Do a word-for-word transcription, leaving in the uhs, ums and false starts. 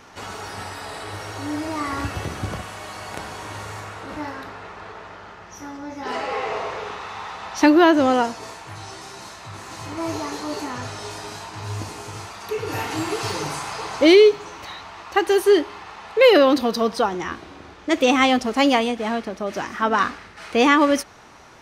香菇茶怎么了？我在香菇茶。诶，他这是没有用头头转呀、啊？那等一下用头，他应该等一下会头头转，好吧？等一下会不会？